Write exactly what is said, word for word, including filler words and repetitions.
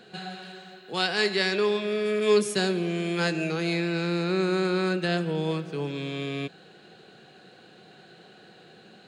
وأجل مسمى عنده ثم